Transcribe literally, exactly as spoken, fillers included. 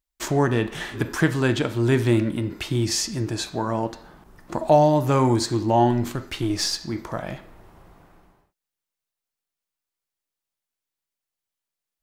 afforded the privilege of living in peace in this world. For all those who long for peace, we pray.